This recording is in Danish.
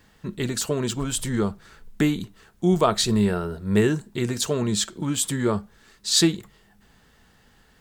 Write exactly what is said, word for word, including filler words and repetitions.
elektronisk udstyr, B. Uvaccinerede med elektronisk udstyr, C.